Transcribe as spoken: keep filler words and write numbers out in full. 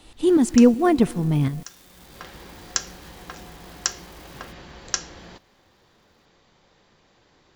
He must be a wonderful man.